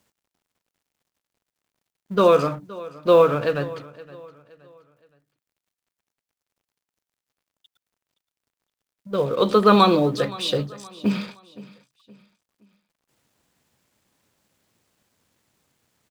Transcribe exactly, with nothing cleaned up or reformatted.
Doğru. Doğru. Evet. Doğru. O da zamanla olacak bir şey.